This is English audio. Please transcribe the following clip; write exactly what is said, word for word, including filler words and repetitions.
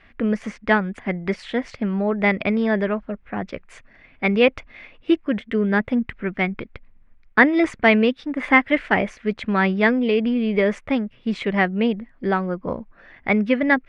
to Missus Dunn's had distressed him more than any other of her projects, and yet he could do nothing to prevent it, unless by making the sacrifice which my young lady readers think he should have made long ago, and given up